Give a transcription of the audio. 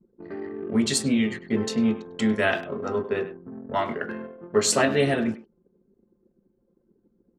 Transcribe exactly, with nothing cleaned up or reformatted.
We just need to continue to do that a little bit longer. We're slightly ahead of the